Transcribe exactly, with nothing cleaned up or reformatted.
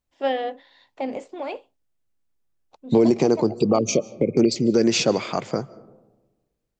فكان اسمه ايه؟ مش بقول لك فاكره انا كان كنت اسمه ايه. بعشق كرتون اسمه داني الشبح، عارفه؟